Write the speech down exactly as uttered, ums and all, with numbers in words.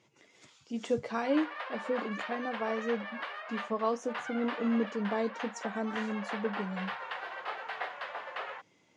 Die Türkei erfüllt in keiner Weise die Voraussetzungen, um mit den Beitrittsverhandlungen zu beginnen.